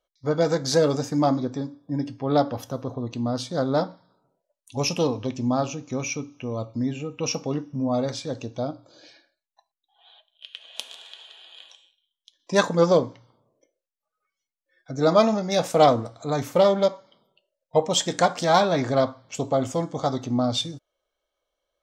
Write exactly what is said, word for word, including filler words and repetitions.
Βέβαια δεν ξέρω, δεν θυμάμαι γιατί είναι και πολλά από αυτά που έχω δοκιμάσει, αλλά όσο το δοκιμάζω και όσο το ατμίζω, τόσο πολύ που μου αρέσει αρκετά. Τι έχουμε εδώ? Αντιλαμβάνομαι μία φράουλα, αλλά η φράουλα, όπως και κάποια άλλα υγρά στο παρελθόν που είχα δοκιμάσει,